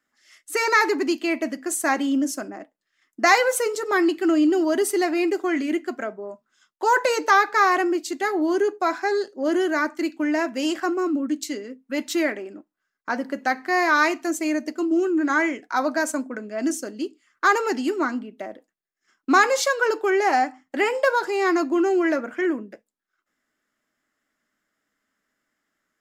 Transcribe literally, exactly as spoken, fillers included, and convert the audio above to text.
சேனாதிபதி கேட்டதுக்கு சரின்னு சொன்னார். தயவு செஞ்சு மன்னிக்கணும், இன்னும் ஒரு சில வேண்டுகோள் இருக்கு பிரபு. கோட்டையை தாக்க ஆரம்பிச்சுட்டா ஒரு பகல் ஒரு ராத்திரிக்குள்ள வேகமா முடிச்சு வெற்றி அடையணும். அதுக்கு தக்க ஆயத்தம் செய்யறதுக்கு மூணு நாள் அவகாசம் கொடுங்கன்னு சொல்லி அனுமதியும் வாங்கிட்டாரு. மனுஷங்களுக்குள்ள ரெண்டு வகையான குணம் உள்ளவர்கள் உண்டு.